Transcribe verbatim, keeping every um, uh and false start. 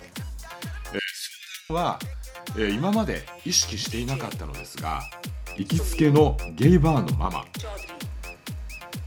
えー、相談は、えー、今まで意識していなかったのですが、行きつけのゲイバーのママ、